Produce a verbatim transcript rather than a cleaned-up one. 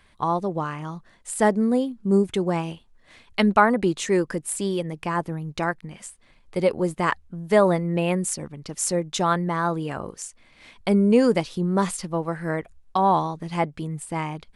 all the while, suddenly moved away, and Barnaby True could see in the gathering darkness that it was that villain manservant of Sir John Malyoe's, and knew that he must have overheard all that had been said,